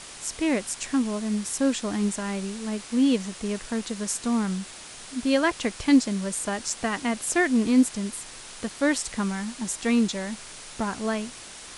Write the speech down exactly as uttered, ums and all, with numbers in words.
Spirits trembled in the social anxiety like leaves at the approach of a storm. The electric tension was such that at certain instants the first comer, a stranger, brought light.